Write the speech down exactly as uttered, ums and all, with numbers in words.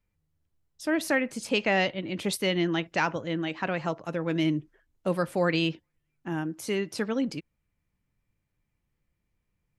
sort of started to take a, an interest in and like dabble in like, how do I help other women over forty um, to, to really do